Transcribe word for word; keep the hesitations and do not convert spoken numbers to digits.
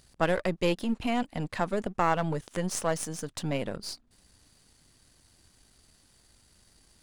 Butter a baking pan and cover the bottom with thin slices of tomatoes.